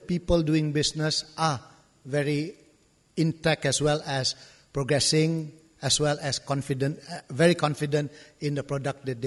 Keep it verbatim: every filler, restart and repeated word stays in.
people doing business are very intact as well as progressing, as well as confident, uh, very confident in the product that they